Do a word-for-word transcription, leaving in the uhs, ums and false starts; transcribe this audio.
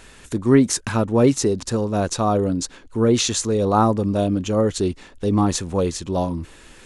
The Greeks had waited till their tyrants graciously allowed them their majority, they might have waited long.